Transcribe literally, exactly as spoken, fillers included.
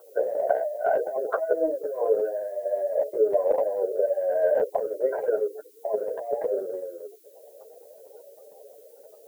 some kind of, you know, of uh, conviction on the part of the